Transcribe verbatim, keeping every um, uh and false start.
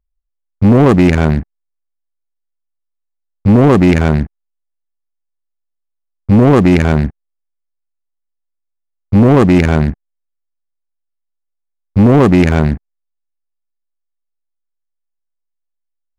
Morbihan, Morbihan, Morbihan, Morbihan, Morbihan.